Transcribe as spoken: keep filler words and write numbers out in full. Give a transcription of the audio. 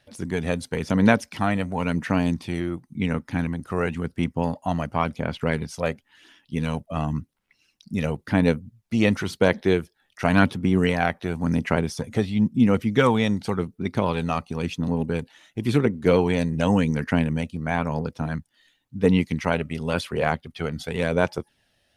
It's a good headspace. I mean, that's kind of what I'm trying to, you know, kind of encourage with people on my podcast, right? It's like, you know, um, you know, kind of be introspective, try not to be reactive when they try to say, because you, you know, if you go in sort of, they call it inoculation a little bit. If you sort of go in knowing they're trying to make you mad all the time, then you can try to be less reactive to it and say, yeah, that's a